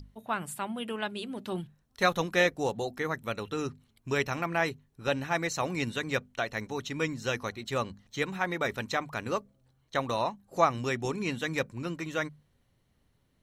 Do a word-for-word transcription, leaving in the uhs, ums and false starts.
khoảng sáu mươi đô la Mỹ một thùng. Theo thống kê của Bộ Kế hoạch và Đầu tư, mười tháng năm nay, gần hai mươi sáu nghìn doanh nghiệp tại thành phố Hồ Chí Minh rời khỏi thị trường, chiếm hai mươi bảy phần trăm cả nước. Trong đó, khoảng mười bốn nghìn doanh nghiệp ngưng kinh doanh.